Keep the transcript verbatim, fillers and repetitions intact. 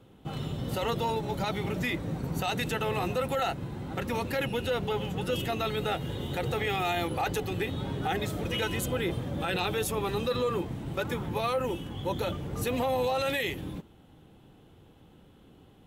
సర్వతోముఖాభివృద్ధి సాధించడంలో అందరూ కూడా ప్రతి ఒక్కరి భుజ భుజ స్కంధాల మీద కర్తవ్యం బాధ్యత ఉంది. ఆయన స్ఫూర్తిగా తీసుకుని ఆయన ఆవేశం మనందరిలోనూ ప్రతి వారు ఒక సింహం అవ్వాలని